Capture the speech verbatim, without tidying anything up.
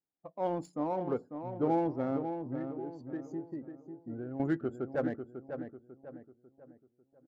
ensemble dans un but spécifique. Nous avons vu que ce terme